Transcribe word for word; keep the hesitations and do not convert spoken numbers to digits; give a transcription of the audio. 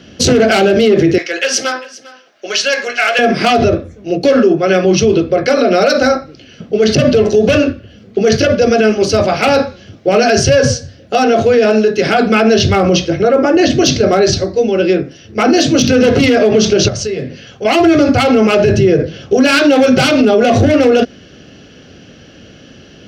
صورة إعلامية في تلك الأزمة، ومش نلقوا الإعلام حاضر من كله معناها موجود تبارك الله نهارتها، ومش تبدأ القبل ومش تبدأ من المصافحات، وعلى أساس أنا أخويا الاتحاد ما عندناش معه مشكلة، إحنا ما عندناش مشكلة مع رئيس حكومة ولا غيره، ما عندناش مشكلة ذاتية أو مشكلة شخصية، وعمرنا ما نتعاملوا مع الذاتيات، ولا عنا ولد عمنا ولا أخونا ولا